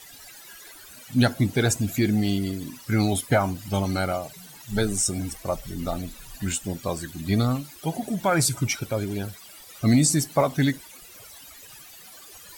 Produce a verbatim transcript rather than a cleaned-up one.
някои интересни фирми, примерно успявам да намеря, без да са ни изпратили данни, включително тази година. Колко компании се включиха тази година? Ами ние са изпратили